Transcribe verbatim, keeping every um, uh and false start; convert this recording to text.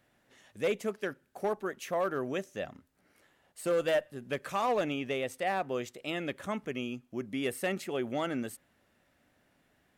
They took their corporate charter with them, so that the colony they established and the company would be essentially one and the same.